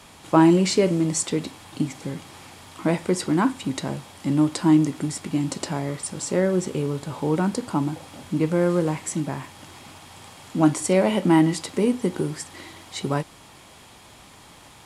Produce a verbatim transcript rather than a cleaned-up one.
Finally she administered ether. Her efforts were not futile. In no time the goose began to tire, so Sarah was able to hold on to Cumma and give her a relaxing bath. Once Sarah had managed to bathe the goose, she wiped